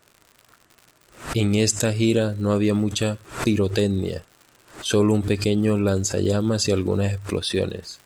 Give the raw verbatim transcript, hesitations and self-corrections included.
En esta gira no había mucha pirotecnia, solo un pequeño lanzallamas y algunas explosiones.